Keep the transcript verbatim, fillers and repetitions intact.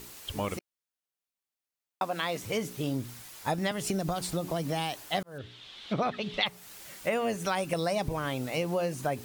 It's motivating. Galvanized his team. I've never seen the Bucks look like that ever. Like that. It was like a layup line. It was like